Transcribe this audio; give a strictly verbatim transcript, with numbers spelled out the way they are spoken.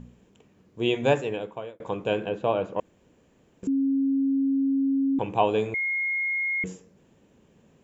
We invest in acquired content as well as compiling